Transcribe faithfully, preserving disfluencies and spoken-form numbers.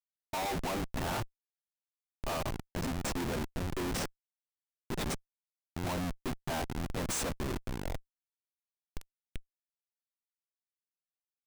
all one path. Um, as you can see, that there's one big path, you can't separate them all.